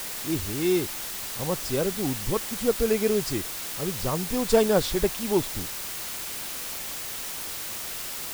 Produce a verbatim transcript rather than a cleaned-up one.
এহে, আমার চেয়ারে তো উদ্ভট কিছু একটা লেগে রয়েছে। আমি জানতেও চাই না সেটা কি বস্তু।